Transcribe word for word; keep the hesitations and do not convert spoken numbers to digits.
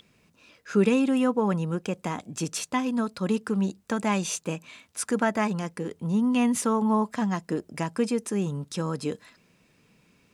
フレイル予防に向けた自治体の取り組みと題して、筑波大学人間総合科学学術院教授